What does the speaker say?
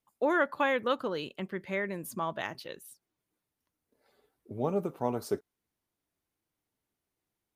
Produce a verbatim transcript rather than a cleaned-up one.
or acquired locally and prepared in small batches. One of the products that